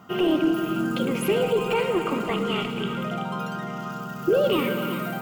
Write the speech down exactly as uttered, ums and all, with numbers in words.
que nos ha evitado acompañarte. Mira,